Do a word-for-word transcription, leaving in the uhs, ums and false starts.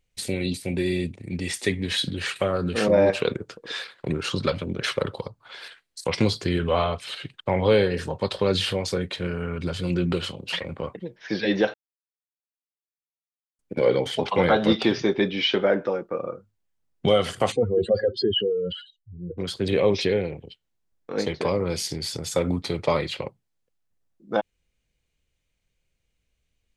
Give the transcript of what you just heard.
Ils font, ils font des, des steaks de, ch- de cheval, de chevaux, tu Ouais. vois, des, trucs- des choses, de la viande de cheval, quoi. Franchement, c'était, bah, pff, en vrai, je vois pas trop la différence avec euh, de la viande de bœuf, hein, je sais pas. Ce que j'allais dire, Ouais, donc on franchement, t'aurait il y a pas pas dit que de... c'était du cheval, t'aurais pas. Ouais, franchement, j'aurais pas capté, je, je me serais dit, ah, ok, euh, je savais pas, Ok. ouais, c'est, ça, ça goûte pareil, tu vois.